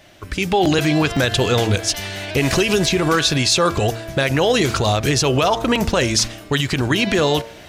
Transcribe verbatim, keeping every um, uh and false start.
for people living with mental illness. In Cleveland's University Circle, Magnolia Club is a welcoming place where you can rebuild